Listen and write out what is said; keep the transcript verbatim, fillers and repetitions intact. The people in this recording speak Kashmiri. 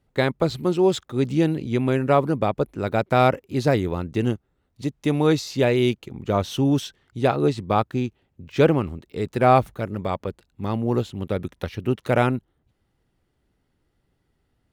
کیمپس منٛز اوس قٲدیَن یہِ مانٛراونہٕ باپتھ لگاتار اِزاہ یِوان دِنہٕ زِ تِم ٲسۍ سی آئی اے یِکۍ جاسوٗس یا ٲسۍ باقٕے جرمَن ہُنٛد اعتراف کرنہٕ باپتھ معموٗلَس مُطٲبِق تشدد کران۔